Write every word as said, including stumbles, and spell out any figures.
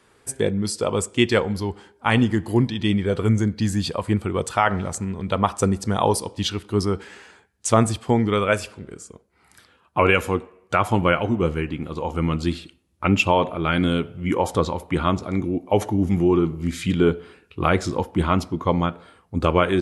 werden müsste, aber es geht ja um so einige Grundideen, die da drin sind, die sich auf jeden Fall übertragen lassen und da macht es dann nichts mehr aus, ob die Schriftgröße zwanzig Punkt oder dreißig Punkt ist. So. Aber der Erfolg davon war ja auch überwältigend, also auch wenn man sich anschaut, alleine wie oft das auf Behance aufgerufen wurde, wie viele Likes es auf Behance bekommen hat und dabei